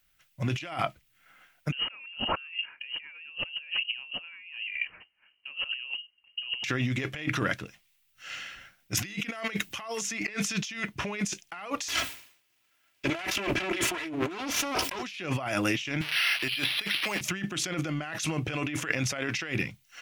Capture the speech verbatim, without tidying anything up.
on the job. And sure you get paid correctly. As the Economic Policy Institute points out, the maximum penalty for a willful OSHA violation is just six point three percent of the maximum penalty for insider trading.